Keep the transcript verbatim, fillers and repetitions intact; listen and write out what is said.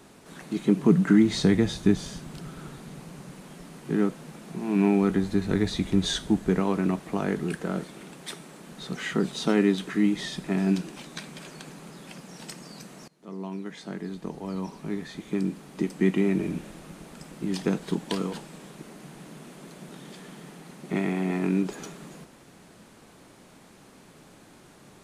You can put grease. I guess this, you know, I don't know what is this. I guess you can scoop it out and apply it with that. So short side is grease and the longer side is the oil. I guess you can dip it in and use that to oil. And